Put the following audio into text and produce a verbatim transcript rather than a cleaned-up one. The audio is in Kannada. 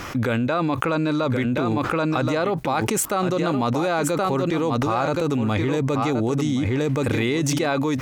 ಗಂಡ ಮಕ್ಕಳನ್ನೆಲ್ಲ ಗಂಡ ಮಕ್ಕಳನ್ನ ಅದ್ಯಾರೋ ಪಾಕಿಸ್ತಾನದನ್ನ ಮದುವೆ ಆಗಕ್ಕೆ ಹೊರಟಿರೋ ಭಾರತದ ಮಹಿಳೆ ಬಗ್ಗೆ ಓದಿ ಮಹಿಳೆ ಬಗ್ಗೆ ರೇಜ್ಗೆ ಆಗೋಯ್ತು.